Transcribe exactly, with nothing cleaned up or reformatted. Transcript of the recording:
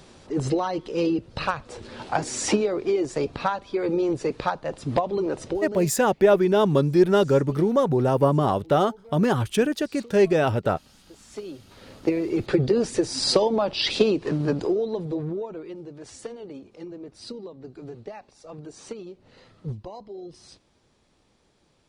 is like a pot. A seer is a pot. Here it means a pot that's bubbling, that's boiling. પૈસા આપ્યા વિના મંદિરના ગર્ભગૃહમાં બોલાવવામાં આવતા અમે આશ્ચર્યચકિત થઈ ગયા હતા. It produces so much heat that all of the water in the vicinity, in the Mitsula, the, the depths of the sea, bubbles